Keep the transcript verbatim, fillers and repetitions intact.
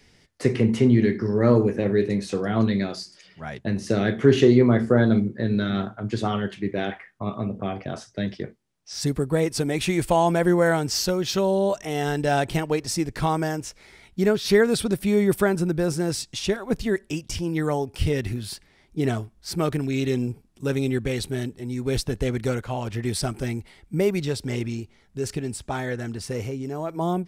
to continue to grow with everything surrounding us. Right. And so I appreciate you, my friend. I'm, and uh, I'm just honored to be back on, on the podcast. Thank you. Super great. So make sure you follow him everywhere on social, and uh, can't wait to see the comments. You know, share this with a few of your friends in the business. Share it with your eighteen year old kid who's, you know, smoking weed and living in your basement, and you wish that they would go to college or do something. Maybe, just maybe, this could inspire them to say, hey, you know what, Mom,